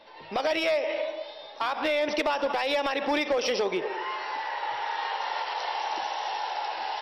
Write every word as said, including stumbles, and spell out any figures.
मगर ये आपने एम्स की बात उठाई है, हमारी पूरी कोशिश होगी।